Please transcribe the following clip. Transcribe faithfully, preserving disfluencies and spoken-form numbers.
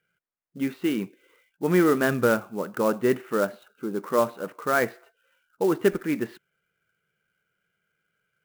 You see, when we remember what God did for us through the cross of Christ, what was typically displayed